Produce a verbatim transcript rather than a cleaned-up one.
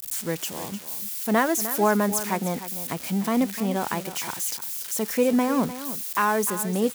ritual. When I was four months pregnant, I couldn't find a prenatal I could trust, so I created my own. Ours is made